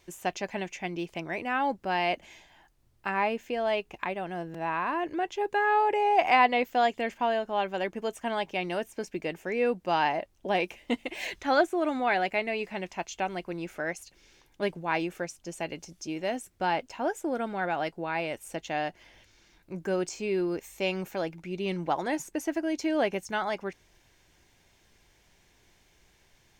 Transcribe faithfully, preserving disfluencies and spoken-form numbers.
is such a kind of trendy thing right now, but I feel like I don't know that much about it, and I feel like there's probably like a lot of other people. It's kind of like, yeah, I know it's supposed to be good for you, but like, tell us a little more. Like, I know you kind of touched on like when you first, like why you first decided to do this, but tell us a little more about like why it's such a go-to thing for like beauty and wellness specifically too. Like, it's not like we're